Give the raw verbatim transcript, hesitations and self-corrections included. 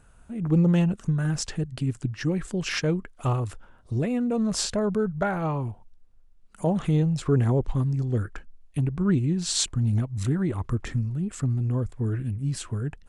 When the man at the masthead gave the joyful shout of "Land on the starboard bow!" All hands were now upon the alert, and a breeze, springing up very opportunely from the northward and eastward,